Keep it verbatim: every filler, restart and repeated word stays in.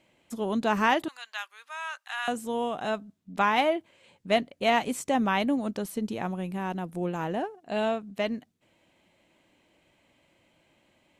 unsere Unterhaltungen darüber, äh, so, äh, weil wenn er ist der Meinung, und das sind die Amerikaner wohl alle, äh, wenn